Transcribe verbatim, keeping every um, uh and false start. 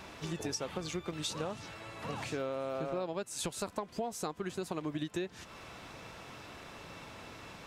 mobilité, ça va pas se jouer comme Lucina. Donc euh... en fait sur certains points c'est un peu Lucina sur la mobilité.